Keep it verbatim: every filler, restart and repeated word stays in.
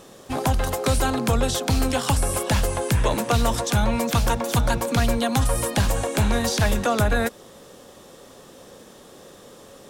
ortiq go'zal bo'lish unga xosda. Pompaloqcham faqat faqat menga mosda. Uni shaydolari